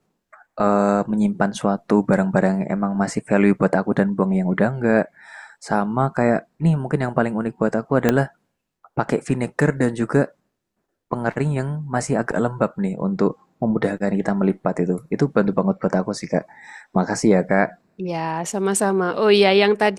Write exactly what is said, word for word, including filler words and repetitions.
eh, menyimpan suatu barang-barang yang emang masih value buat aku dan buang yang udah enggak. Sama kayak nih mungkin yang paling unik buat aku adalah pakai vinegar dan juga pengering yang masih agak lembab nih untuk memudahkan kita melipat itu. Itu bantu banget buat aku sih Kak. Makasih ya Kak. Ya, sama-sama. Oh iya, yang tadi